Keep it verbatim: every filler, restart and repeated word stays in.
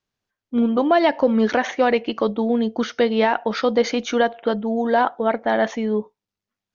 Mundu mailako migrazioarekiko dugun ikuspegia oso desitxuratuta dugula ohartarazi du.